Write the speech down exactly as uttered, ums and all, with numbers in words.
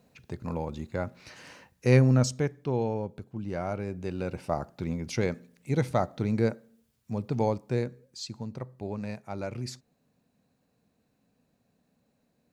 chip tecnologica, è un aspetto peculiare del refactoring, cioè il refactoring molte volte si contrappone alla ris-